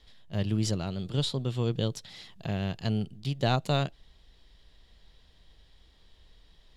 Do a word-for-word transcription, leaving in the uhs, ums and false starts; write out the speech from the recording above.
Uh, Louise Laan in Brussel bijvoorbeeld. Uh, en die data